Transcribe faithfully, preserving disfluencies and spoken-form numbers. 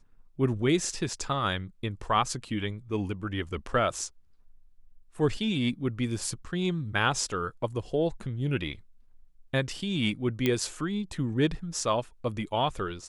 would waste his time in prosecuting the liberty of the press, for he would be the supreme master of the whole community, and he would be as free to rid himself of the authors